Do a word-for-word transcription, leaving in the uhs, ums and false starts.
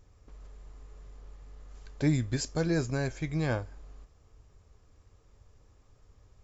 ты бесполезная фигня